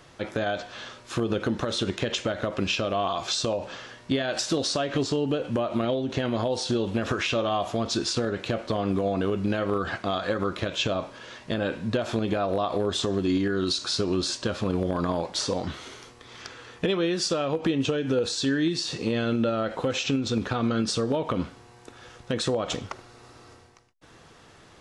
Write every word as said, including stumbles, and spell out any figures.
like that for the compressor to catch back up and shut off. So yeah, it still cycles a little bit, but my old Campbell House-Field never shut off. Once it started, kept on going. It would never uh, ever catch up, and it definitely got a lot worse over the years because it was definitely worn out. So anyways, I uh, hope you enjoyed the series, and uh, questions and comments are welcome. Thanks for watching.